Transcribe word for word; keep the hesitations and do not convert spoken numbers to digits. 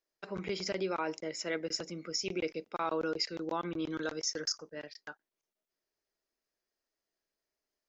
La complicità di Walter sarebbe stato impossibile che Paolo o i suoi uomini non l'avessero scoperta.